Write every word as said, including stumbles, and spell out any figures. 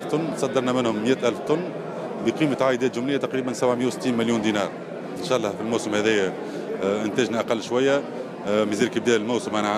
طن صدرنا منهم مئة ألف طن بقيمة عائدات جملية تقريبا سبعمئة وستين مليون دينار. إن شاء الله في الموسم هذا إنتاجنا أقل شوية، مازال كي بدا الموسم أنا